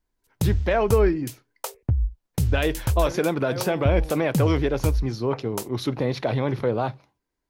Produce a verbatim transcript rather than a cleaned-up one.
De pé o dois. Daí, ó, você lembra da, de lembra antes também? Até o Vieira Santos me zoou, que o, o subtenente Carrione foi lá.